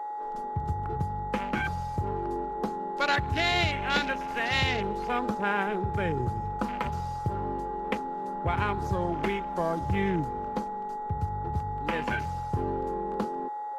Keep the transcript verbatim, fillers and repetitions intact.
But I can't understand sometimes, baby, why I'm so weak for you. Listen.